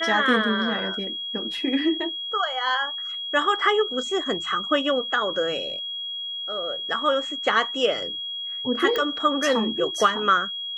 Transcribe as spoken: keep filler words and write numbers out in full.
家电听起来有点有趣。对啊，然后它又不是很常会用到的诶，呃，然后又是家电，它跟烹饪有关吗？